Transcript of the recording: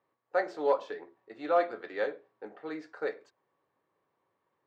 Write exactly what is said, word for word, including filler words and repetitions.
Thanks for watching. If you like the video, then please click